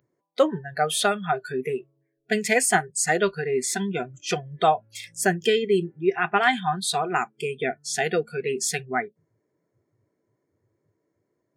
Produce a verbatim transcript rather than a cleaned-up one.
都唔能夠傷害佢哋，並且神使到佢哋生養眾多。神紀念與亞伯拉罕所立嘅約，使到佢哋成為